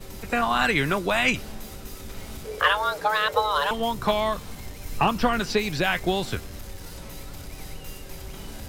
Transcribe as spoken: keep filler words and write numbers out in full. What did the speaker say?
Get the hell out of here. No way. I don't want Garoppolo. I don't want Carr. I'm trying to save Zach Wilson.